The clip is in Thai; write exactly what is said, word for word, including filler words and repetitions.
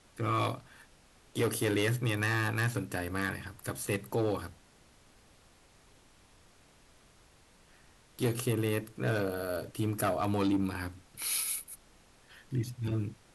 ก็เกียวเคเลสเนี่ยน่าน่าสนใจมากเลยครับกับเซตโก้ครับเกียวเคเลสเอ่อทีมเก่าอโมริมอะครับลิสบอน